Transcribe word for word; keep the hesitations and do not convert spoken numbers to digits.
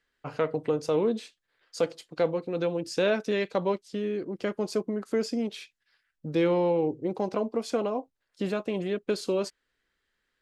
marcar com o plano de saúde. Só que, tipo, acabou que não deu muito certo, e aí acabou que o que aconteceu comigo foi o seguinte: deu encontrar um profissional que já atendia pessoas